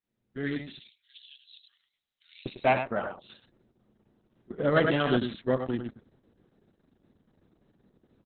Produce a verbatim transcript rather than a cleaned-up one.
various backgrounds. Right now, there's roughly